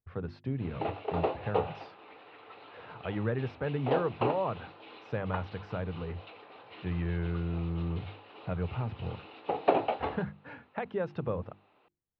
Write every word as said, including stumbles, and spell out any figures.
for the studio in Paris. Are you ready to spend a year abroad? Sam asked excitedly. Do you have your passport? Heck yes to both.